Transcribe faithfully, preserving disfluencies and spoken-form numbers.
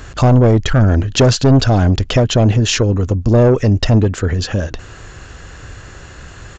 Conway turned just in time to catch on his shoulder the blow intended for his head.